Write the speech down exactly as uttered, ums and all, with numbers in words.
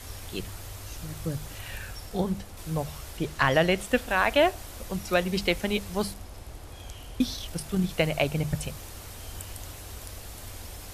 Geht. Sehr gut. Und noch die allerletzte Frage. Und zwar, liebe Stefanie, was ich, was tun nicht deine eigenen Patienten?